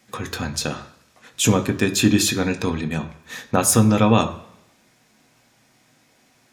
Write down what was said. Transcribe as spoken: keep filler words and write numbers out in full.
걸터앉아 중학교 때 지리 시간을 떠올리며 낯선 나라와